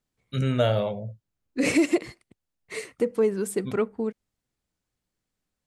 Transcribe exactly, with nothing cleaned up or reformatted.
Não. Depois você procura.